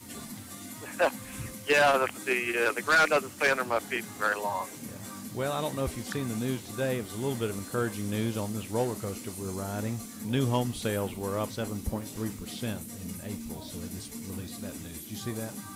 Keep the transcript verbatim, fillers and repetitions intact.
Yeah, the the, uh, the ground doesn't stay under my feet for very long. Well, I don't know if you've seen the news today. It was a little bit of encouraging news on this roller coaster we're riding. New home sales were up seven point three percent in April, so they just released that news. Did you see that?